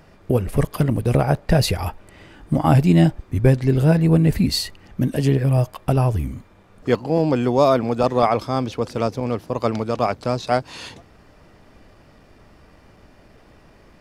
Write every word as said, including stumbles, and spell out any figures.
والفرقة المدرعة التاسعة، معاهدين ببذل الغالي والنفيس من أجل العراق العظيم. يقوم اللواء المدرع الخامس والثلاثون الفرقة المدرعة التاسعة